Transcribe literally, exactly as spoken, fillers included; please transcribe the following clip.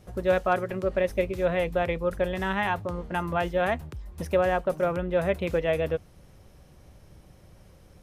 आपको जो है पावर बटन को प्रेस करके जो है एक बार रिबूट कर लेना है आपको अपना मोबाइल जो है। इसके बाद आपका प्रॉब्लम जो है ठीक हो जाएगा।